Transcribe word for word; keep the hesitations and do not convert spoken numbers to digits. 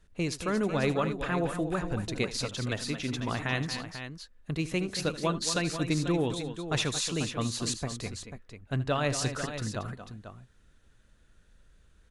He has thrown away one powerful weapon to get such a message into my hands, and he thinks that once safe within doors, I shall sleep unsuspecting, and die as Sir Crichton died.